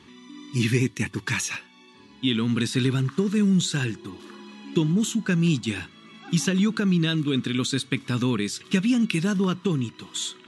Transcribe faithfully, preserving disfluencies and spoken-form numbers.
y vete a tu casa. Y el hombre se levantó de un salto, tomó su camilla y salió caminando entre los espectadores, que habían quedado atónitos.